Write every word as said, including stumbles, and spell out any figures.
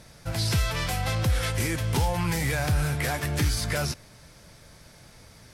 И помню я, как ты сказал.